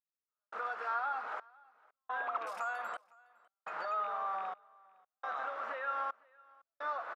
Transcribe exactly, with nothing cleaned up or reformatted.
들어오세요.